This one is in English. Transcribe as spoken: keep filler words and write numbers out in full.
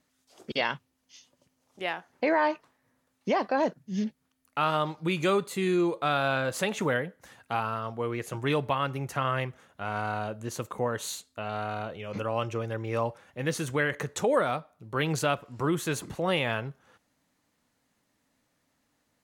Yeah. Yeah. Hey, Rye. Yeah, go ahead. Mm-hmm. Um, we go to uh, Sanctuary, um, where we get some real bonding time. Uh, this, of course, uh, you know, they're all enjoying their meal. And this is where Katora brings up Bruce's plan.